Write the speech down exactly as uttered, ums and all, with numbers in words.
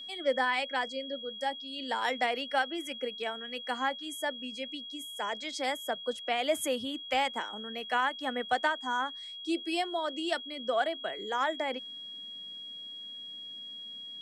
इन विधायक राजेंद्र गुड्डा की लाल डायरी का भी जिक्र किया। उन्होंने कहा कि सब बीजेपी की साजिश है, सब कुछ पहले से ही तय था। उन्होंने कहा कि हमें पता था कि पीएम मोदी अपने दौरे पर लाल डायरी